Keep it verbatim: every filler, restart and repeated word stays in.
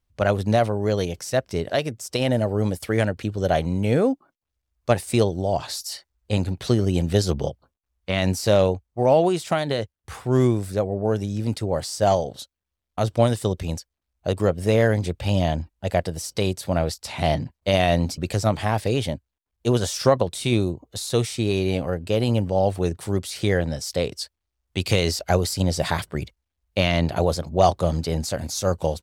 but I was never really accepted. I could stand in a room with three hundred people that I knew, but feel lost and completely invisible. And so we're always trying to prove that we're worthy even to ourselves. I was born in the Philippines. I grew up there in Japan. I got to the States when I was ten. And because I'm half Asian, it was a struggle too, associating or getting involved with groups here in the States because I was seen as a half-breed and I wasn't welcomed in certain circles.